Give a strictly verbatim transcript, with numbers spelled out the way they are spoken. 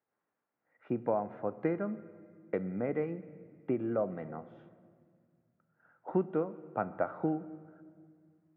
Hipoamfoteron emerein tilómenos. Huto pantahú